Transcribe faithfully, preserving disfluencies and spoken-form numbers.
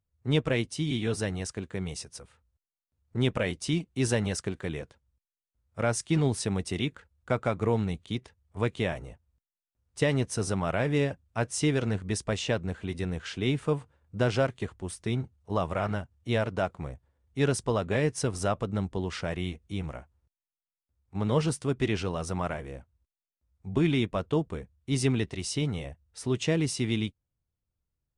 Не пройти ее за несколько месяцев. Не пройти и за несколько лет. Раскинулся материк, как огромный кит в океане. Тянется за Моравия от северных беспощадных ледяных шлейфов до жарких пустынь Лаврана и Ардакмы и располагается в западном полушарии Имра. Множество пережила Заморавия. Были и потопы, и землетрясения, случались и великие